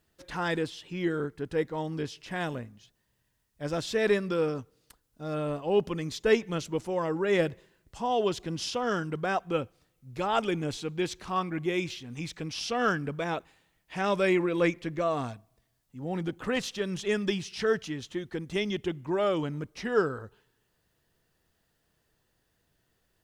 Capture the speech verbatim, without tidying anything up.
Titus here to take on this challenge. As I said in the uh, opening statements before I read, Paul was concerned about the godliness of this congregation. He's concerned about how they relate to God. He wanted the Christians in these churches to continue to grow and mature.